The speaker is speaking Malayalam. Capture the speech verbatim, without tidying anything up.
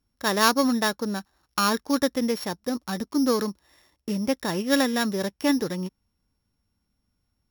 കലാപമുണ്ടാക്കുന്ന ആൾക്കൂട്ടത്തിന്റെ ശബ്ദം അടുക്കുംതോറും എന്റെ കൈകളെല്ലാം വിറയ്ക്കാൻ തുടങ്ങി.